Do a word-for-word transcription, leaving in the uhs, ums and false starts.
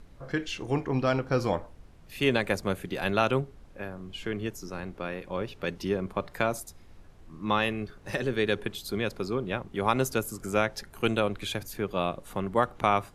Pitch rund um deine Person. Vielen Dank erstmal für die Einladung. Ähm, schön hier zu sein bei euch, bei dir im Podcast. Mein Elevator-Pitch zu mir als Person, ja. Johannes, du hast es gesagt, Gründer und Geschäftsführer von Workpath.